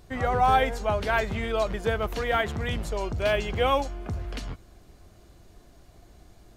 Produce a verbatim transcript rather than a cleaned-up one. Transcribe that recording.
You're right. Well, guys, you lot deserve a free ice cream, so there you go.